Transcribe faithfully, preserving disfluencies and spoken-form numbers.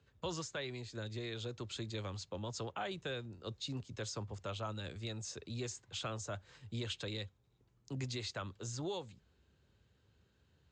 Pozostaje mieć nadzieję, że tu przyjdzie wam z pomocą, a i te odcinki też są powtarzane, więc jest szansa jeszcze je gdzieś tam złowi.